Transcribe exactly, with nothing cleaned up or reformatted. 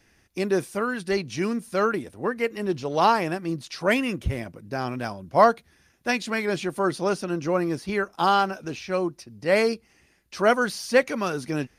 into Thursday, June thirtieth. We're getting into July, and that means training camp down at Allen Park. Thanks for making us your first listen and joining us here on the show today. Trevor Sikkema is going to